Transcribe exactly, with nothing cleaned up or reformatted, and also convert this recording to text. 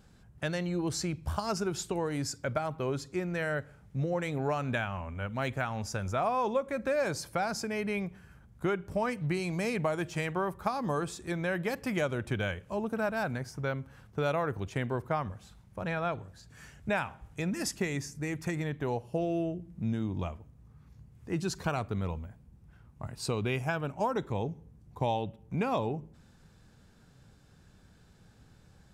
And then you will see positive stories about those in their morning rundown that Mike Allen sends out. Oh, look at this. Fascinating, good point being made by the Chamber of Commerce in their get-together today. Oh, look at that ad next to them, to that article, Chamber of Commerce. Funny how that works. Now, in this case, they've taken it to a whole new level. They just cut out the middleman. All right, so they have an article called No